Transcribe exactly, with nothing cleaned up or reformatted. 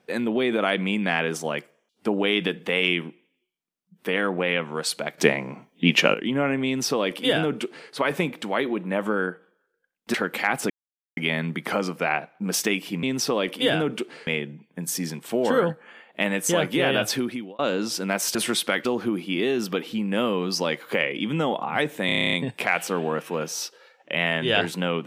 And the way that I mean that is like the way that they, their way of respecting each other. You know what I mean? So like, yeah. even though, so I think Dwight would never her cats again because of that mistake he made. So like, yeah. even though made in season four, True. and it's yeah, like, yeah, yeah, that's who he was, and that's disrespectful who he is. But he knows, like, okay, even though I think cats are worthless, and yeah. there's no